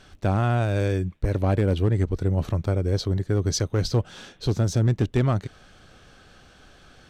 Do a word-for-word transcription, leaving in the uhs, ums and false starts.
da, eh, per varie ragioni che potremo affrontare adesso, quindi credo che sia questo sostanzialmente il tema. Anche